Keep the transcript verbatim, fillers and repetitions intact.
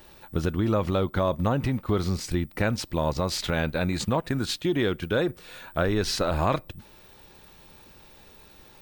Visit We Love Low Carb, nineteen Curzon Street, Kans Plaza, Strand. And he's not in the studio today. Hy is hard